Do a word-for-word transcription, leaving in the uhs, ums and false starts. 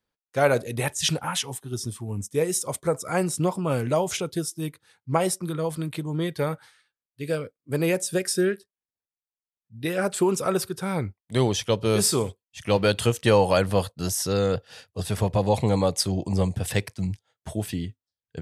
Geiler, der hat sich einen Arsch aufgerissen für uns. Der ist auf Platz eins, nochmal, Laufstatistik, meisten gelaufenen Kilometer. Digga, wenn er jetzt wechselt, der hat für uns alles getan. Jo, ich glaube, ist so. Ich glaube, er trifft ja auch einfach das, äh, was wir vor ein paar Wochen immer zu unserem perfekten Profi